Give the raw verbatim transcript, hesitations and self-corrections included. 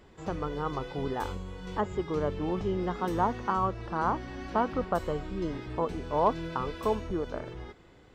sa mga magulang. At siguraduhin naka-log out ka bago patayin o i-off ang computer.